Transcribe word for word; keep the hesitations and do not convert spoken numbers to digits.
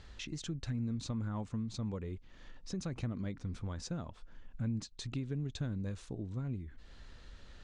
is to obtain them somehow from somebody, since I cannot make them for myself, and to give in return their full value.